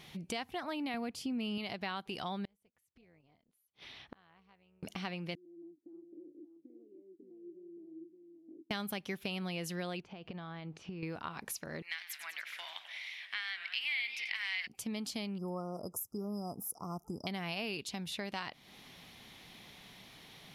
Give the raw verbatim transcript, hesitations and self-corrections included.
Definitely know what you mean about the Ole Miss experience. Uh, having having been sounds like your family has really taken on to Oxford. That's wonderful. Um, and uh, to mention your experience at the N I H, I'm sure that